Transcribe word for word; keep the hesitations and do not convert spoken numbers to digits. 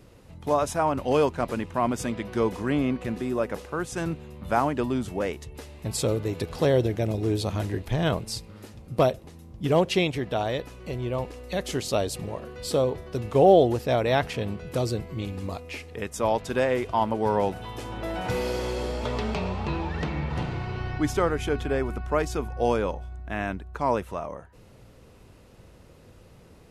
Plus, how an oil company promising to go green can be like a person vowing to lose weight. And so they declare they're going to lose one hundred pounds. But you don't change your diet and you don't exercise more. So the goal without action doesn't mean much. It's all today on The World. We start our show today with the price of oil and cauliflower.